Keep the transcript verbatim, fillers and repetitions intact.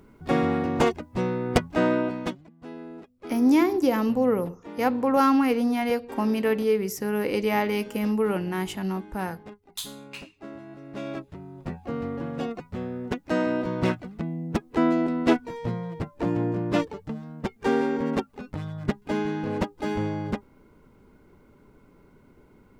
Ennyanja Mbulu yabbulwamu erinnya ly'ekkuumiro ly'ebisolo erya Lake Mbulu National Park.